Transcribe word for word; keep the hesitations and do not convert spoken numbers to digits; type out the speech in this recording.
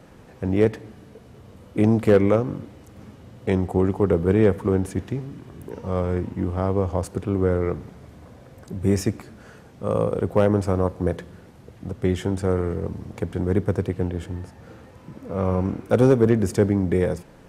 And yet in Kerala, in Kozhikode, a very affluent city, uh, you have a hospital where basic uh, requirements are not met. The patients are kept in very pathetic conditions. Um, that was a very disturbing day.